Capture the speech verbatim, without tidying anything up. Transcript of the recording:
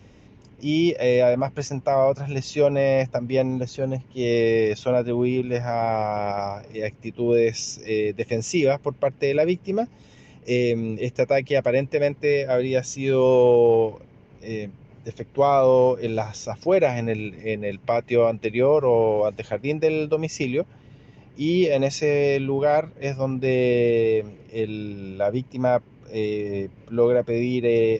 y eh, además presentaba otras lesiones, también lesiones que son atribuibles a, a actitudes eh, defensivas por parte de la víctima. Eh, este ataque aparentemente habría sido eh, efectuado en las afueras, en el, en el patio anterior o antejardín del domicilio, y en ese lugar es donde el, la víctima eh, logra pedir eh,